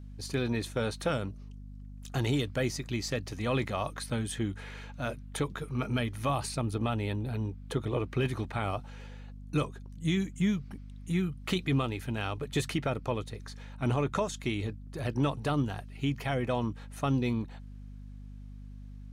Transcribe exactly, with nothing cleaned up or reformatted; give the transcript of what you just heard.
still in his first term. And he had basically said to the oligarchs, those who uh, took made vast sums of money and, and took a lot of political power, look, you you you keep your money for now, but just keep out of politics. And Chodorkowski had had not done that. He'd carried on funding